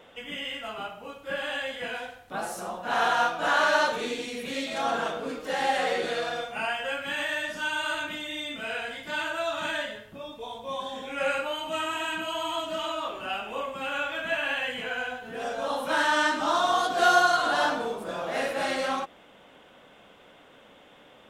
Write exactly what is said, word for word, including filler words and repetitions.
Vit dans la bouteille, passant par Paris, vit dans la bouteille. Un de mes amis me dit à l'oreille, bon, bon, bon, le bon vin m'endort, l'amour me réveille. Le bon vin m'endort, l'amour me réveille.